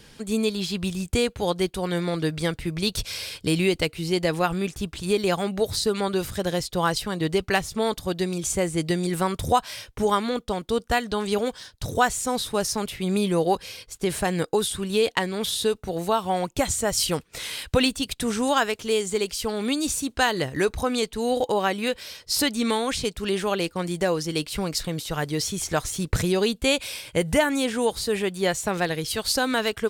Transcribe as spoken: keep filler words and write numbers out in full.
d'inéligibilité pour détournement de biens publics. L'élu est accusé d'avoir multiplié les remboursements de frais de restauration et de déplacement entre deux mille seize et deux mille vingt-trois pour un montant total d'environ trois cent soixante-huit mille euros. Stéphane Ossoulier annonce ce pourvoi en cassation. Politique toujours avec les élections municipales. Le premier tour aura lieu ce dimanche et tous les jours les candidats aux élections expriment sur Radio six leurs six priorités. Dernier jour ce jeudi à Saint-Valery-sur-Somme avec le